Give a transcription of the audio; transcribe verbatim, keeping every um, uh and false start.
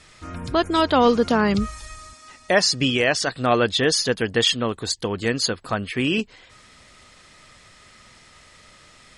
But not all the time. S B S acknowledges the traditional custodians of country